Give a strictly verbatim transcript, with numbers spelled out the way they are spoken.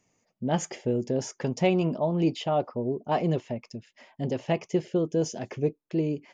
Mask filters containing only charcoal are ineffective, and effective filters are quickly